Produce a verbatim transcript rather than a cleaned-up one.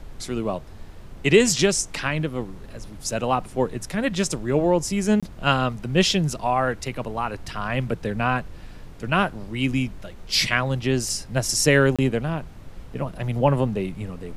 works really well. It is just kind of a, as we've said a lot before, it's kind of just a real world season. Um, the missions are take up a lot of time, but they're not they're not really like challenges necessarily. They're not. They don't. I mean, one of them they you know they